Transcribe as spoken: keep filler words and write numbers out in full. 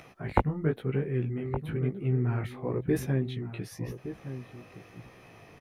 اکنون به طور علمی میتونیم این مرزها رو بسنجیم که سیستم